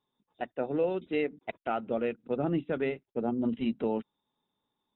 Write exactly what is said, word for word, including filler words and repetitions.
একটা হলো যে একটা দলের প্রধান হিসাবে প্রধানমন্ত্রী তো